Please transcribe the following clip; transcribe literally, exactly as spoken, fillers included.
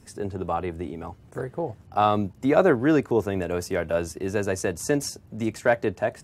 into the body of the email. Very cool. Um, the other really cool thing that O C R does is, as I said, since the extracted text